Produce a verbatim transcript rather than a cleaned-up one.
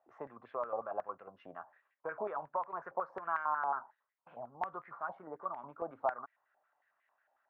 seduti sulla loro bella poltroncina. Per cui è un po' come se fosse una, è un modo più facile ed economico di fare una